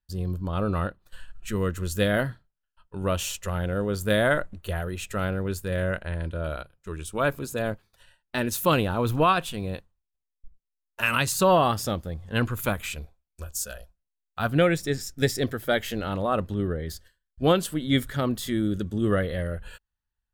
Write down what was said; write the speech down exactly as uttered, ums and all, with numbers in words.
Museum of Modern Art. George was there. Russ Streiner was there. Gary Streiner was there. And uh, George's wife was there. And it's funny, I was watching it, and I saw something, an imperfection, let's say. I've noticed this, this imperfection on a lot of Blu-rays. Once we, you've come to the Blu-ray era,